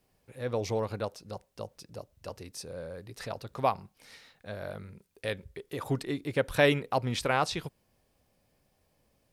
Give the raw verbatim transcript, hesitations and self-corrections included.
He, wel zorgen dat, dat, dat, dat, dat dit, uh, dit geld er kwam. Um, en goed, ik, ik heb geen administratie gevonden.